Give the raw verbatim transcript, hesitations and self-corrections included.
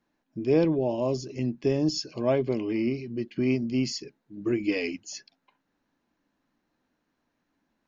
There was intense rivalry between these brigades.